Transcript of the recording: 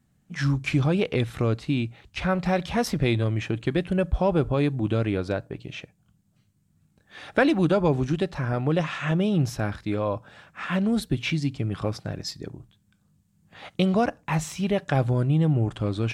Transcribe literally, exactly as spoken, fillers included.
جوکی‌های افراطی کمتر کسی پیدا می‌شد که بتونه پا به پای بودا ریاضت بکشه. ولی بودا با وجود تحمل همه این سختی‌ها هنوز به چیزی که می‌خواست نرسیده بود. انگار اسیر قوانین مرتضی